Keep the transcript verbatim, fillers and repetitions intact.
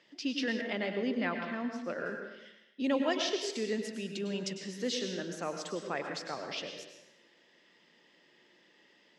teacher and I believe now counselor, you know, what should students be doing to position themselves to apply for scholarships?